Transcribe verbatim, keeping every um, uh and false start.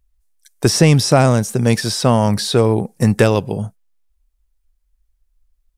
The same silence that makes a song so indelible.